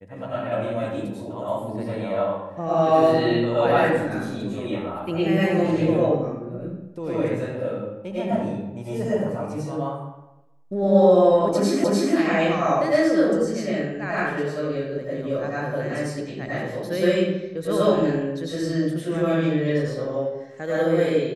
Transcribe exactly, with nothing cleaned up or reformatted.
他们还有另外一组，然后辐射线也要，就是额外去仔细就验嘛。应该都经过。对，真的。哎，那你你你是很常吃吗？我我其实我其实还好，但是我之前大学的时候有一个朋友，他很爱吃鼎泰丰，所以有时候我们就是出去外面约的时候，他都会